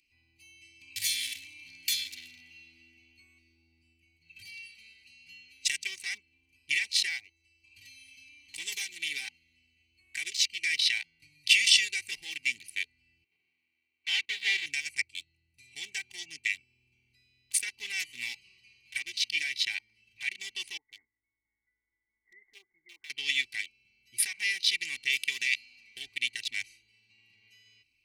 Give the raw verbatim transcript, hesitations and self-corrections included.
社長さん、いらっしゃい。この番組は株式会社九州ガスホールディングス、アートホーム長崎本田工務店、草コナーズの株式会社張本総研、中小企業家同友会諫早支部の提供でお送りいたします。